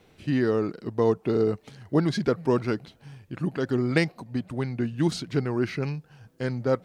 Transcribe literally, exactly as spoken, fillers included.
here about uh, when you see that project, it looked like a link between the youth generation and that